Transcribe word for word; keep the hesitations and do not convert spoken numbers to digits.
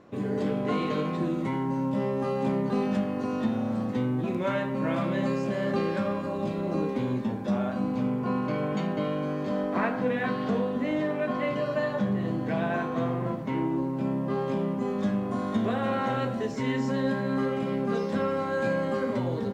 This isn't